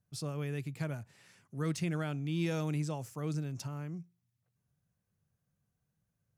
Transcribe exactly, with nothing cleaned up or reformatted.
so that way they could kind of rotate around Neo and he's all frozen in time.